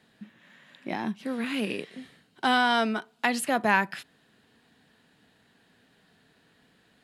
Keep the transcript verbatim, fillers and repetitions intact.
Yeah. You're right. Um, I just got back